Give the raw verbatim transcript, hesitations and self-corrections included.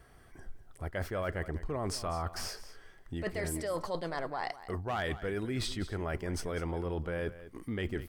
Like, I feel like I can put on socks. You but can, they're still cold no matter what. Right, but at least you can, like, insulate them a little bit, make it